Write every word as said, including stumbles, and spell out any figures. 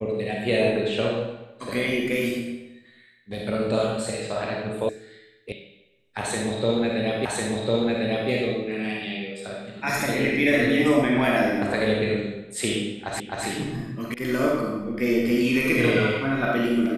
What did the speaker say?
por terapia del shock. O sea, Ok, ok. de pronto, no sé, sos aracnofóbico, hacemos toda una terapia, hacemos toda una terapia con una araña y vos sabés que no te Hasta que le pierda el miedo o me muera, hasta que digamos. le pierdas. Sí, así, así. Ok, qué loco. Ok, ok. ¿Y de qué trata más o Eh, menos la película?